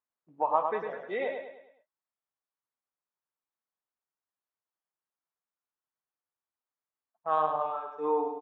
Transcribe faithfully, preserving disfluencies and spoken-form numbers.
वहाँ पे जाके हाँ, हाँ, जो